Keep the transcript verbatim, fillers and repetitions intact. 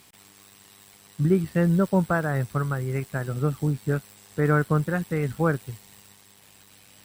Blixen no compara en forma directa los dos juicios, pero el contraste es fuerte.